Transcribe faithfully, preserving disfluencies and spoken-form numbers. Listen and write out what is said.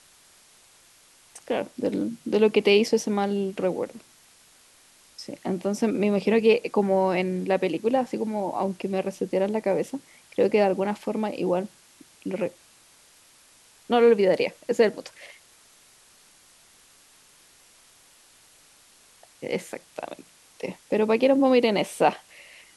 Claro, del- de lo que te hizo ese mal recuerdo. Sí, entonces me imagino que como en la película, así como aunque me resetearan la cabeza, creo que de alguna forma igual lo re- no lo olvidaría. Ese es el punto. Exactamente. Pero ¿para qué nos vamos a ir en esa?